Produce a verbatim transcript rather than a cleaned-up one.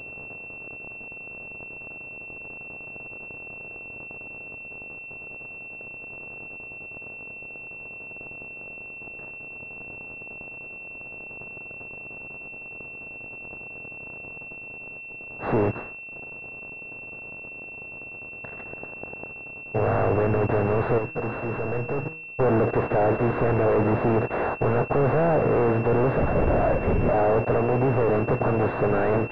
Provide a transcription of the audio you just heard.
Bueno, yo no sé, precisamente por lo que estabas diciendo, es decir, una cosa es verlos, la otra muy diferente cuando están adentro.